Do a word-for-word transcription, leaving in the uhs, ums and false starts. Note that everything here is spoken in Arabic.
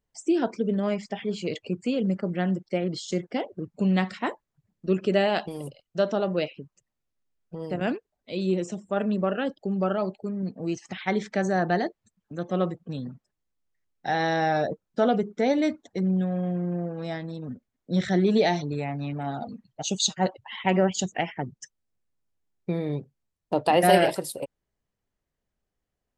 بُصّي، هاطلب إن هو يفتح لي شركتي الmakeup brand بتاعي بالشركة وتكون ناجحة، دول كده إمم. ده طلب واحد. إمم. تمام، يسفّرني برّه، تكون برّه وتكون ويفتحها لي في كذا بلد، ده طلب اتنين. آآ الطلب التالت إنه يعني يخلّي لي أهلي، يعني ما ما أشوفش ح حاجة وحشة في أي حد. إمم. طب تعالي أسألِك ده آخر سؤال.